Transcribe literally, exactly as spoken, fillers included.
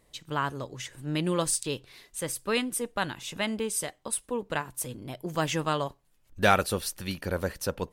vládlo už v minulosti. Se spojenci pana Švendy se o spolupráci neuvažovalo. Dárcovství krve chce podporovat